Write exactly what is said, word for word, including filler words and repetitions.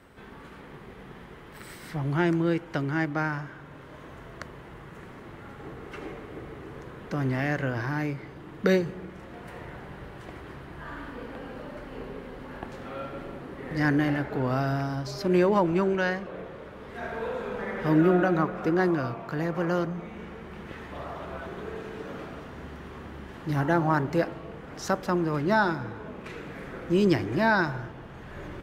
Phòng hai mươi, tầng hai mươi ba, tòa nhà R hai B. Nhà này là của Xuân Hiếu, Hồng Nhung đây. Hồng Nhung đang học tiếng Anh ở Cleveland. Nhà đang hoàn thiện, sắp xong rồi nhá. Nhí nhảnh nhá.